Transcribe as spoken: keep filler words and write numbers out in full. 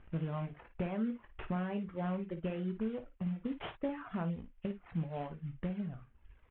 The long stems twined round the gable, on which there hung a small bell.